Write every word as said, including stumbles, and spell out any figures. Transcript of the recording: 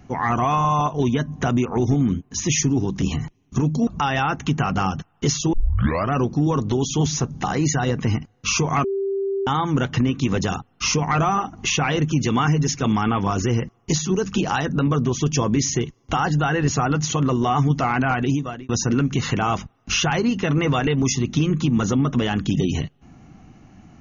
शुअराउ यत्तबिउहुम से शुरू होती हैं। रुकू आयात की तादाद इस सूरा रुकू और दो सौ सत्ताईस आयतें हैं। शुअरा नाम रखने की वजह, शुअरा शायर की जमा है जिसका माना वाज़ेह है। इस सूरत की आयत नंबर दो सौ चौबीस से ताजदार रिसालत सल्लल्लाहु तआला अलैहि वसल्लम के खिलाफ शायरी करने वाले मुशरिकीन की मजम्मत बयान की गई है।